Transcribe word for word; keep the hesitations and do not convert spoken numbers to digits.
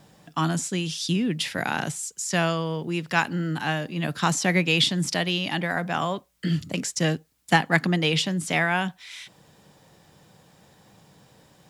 honestly huge for us. So we've gotten a, you know, cost segregation study under our belt, thanks to that recommendation, Sarah.